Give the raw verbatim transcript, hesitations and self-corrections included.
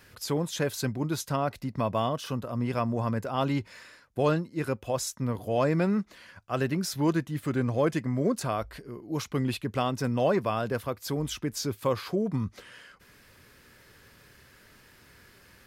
Fraktionschefs im Bundestag, Dietmar Bartsch und Amira Mohamed Ali, wollen ihre Posten räumen. Allerdings wurde die für den heutigen Montag ursprünglich geplante Neuwahl der Fraktionsspitze verschoben.